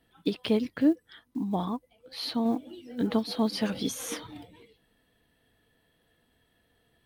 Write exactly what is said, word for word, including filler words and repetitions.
et quelques mois sont dans son service.